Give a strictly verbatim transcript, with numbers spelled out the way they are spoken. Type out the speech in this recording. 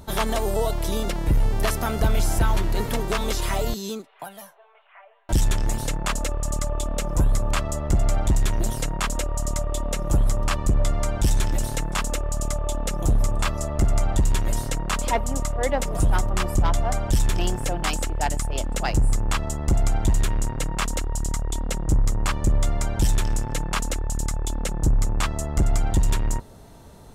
غنى وهو كلين، ده سبام ده مش ساوند، انتوا نجوم مش حقيقيين. Have you heard of Mustafa Mustafa? Name so nice you gotta say it twice.